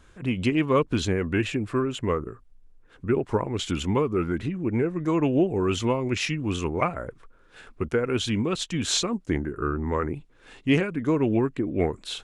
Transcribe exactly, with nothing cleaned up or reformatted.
and he gave up his ambition for his mother. Bill promised his mother that he would never go to war as long as she was alive, but that as he must do something to earn money, he had to go to work at once.